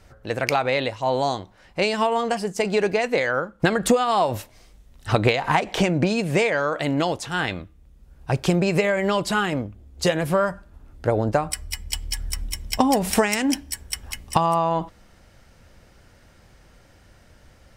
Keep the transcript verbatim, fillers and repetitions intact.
Letra clave L, how long. Hey, how long does it take you to get there? Number twelve. Okay, I can be there in no time. I can be there in no time. Jennifer, pregunta. Oh, friend. Uh,